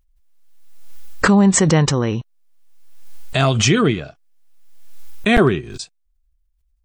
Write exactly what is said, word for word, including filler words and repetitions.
Coincidentally. Algeria. Aries.